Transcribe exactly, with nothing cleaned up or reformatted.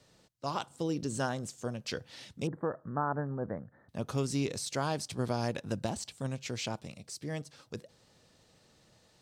thoughtfully designed furniture made for modern living. Now, Cozy strives to provide the best furniture shopping experience with